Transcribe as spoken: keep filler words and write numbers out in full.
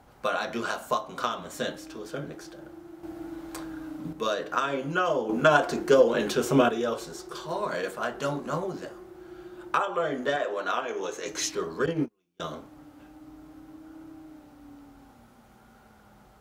But I do have fucking common sense to a certain extent. But I know not to go into somebody else's car if I don't know them. I learned that when I was extremely young.